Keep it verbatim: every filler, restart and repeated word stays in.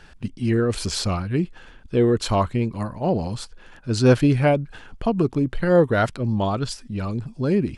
the ear of society, they were talking, or almost, as if he had publicly paragraphed a modest young lady.